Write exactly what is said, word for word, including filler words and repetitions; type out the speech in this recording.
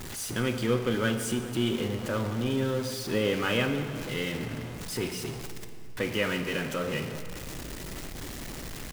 si no me equivoco, el Vice City en Estados Unidos, de Miami, eh, sí, sí, efectivamente eran todos de ahí.